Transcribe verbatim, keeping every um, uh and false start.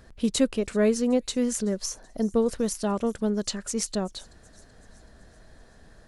He took it, raising it to his lips, and both were startled when the taxi stopped.